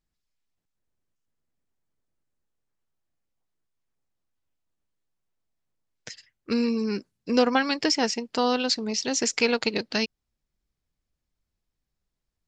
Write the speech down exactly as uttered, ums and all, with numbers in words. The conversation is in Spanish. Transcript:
Mm, normalmente se hacen todos los semestres, es que lo que yo te